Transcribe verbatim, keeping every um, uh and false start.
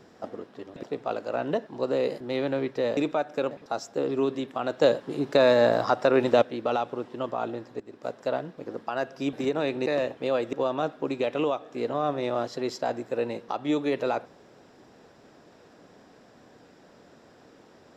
අපරුත් වෙනවා. ඒක පාල කරන්න. මොකද මේ වෙන විට ඉදිරිපත් කරපු ත්‍රස්ත විරෝධී පනත ඒක හතරවෙනිදා අපි බලාපොරොත්තු වෙනවා පාර්ලිමේන්තුවට ඉදිරිපත් කරන්න. මේකද පනත් කීප තියෙනවා. ඒක නිසා මේවා ඉදිරිපුවාමත් පොඩි ගැටලුවක් තියෙනවා. මේවා ශ්‍රේෂ්ඨ අධිකරණයේ අභියෝගයට ලක්